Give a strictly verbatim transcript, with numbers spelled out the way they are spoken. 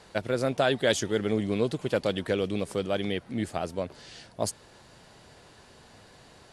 Reprezentáljuk, első körben úgy gondoltuk, hogy hát adjuk elő a Dunaföldvári műfázban. Azt